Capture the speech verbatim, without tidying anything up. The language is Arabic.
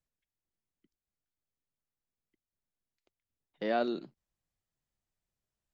هي ال...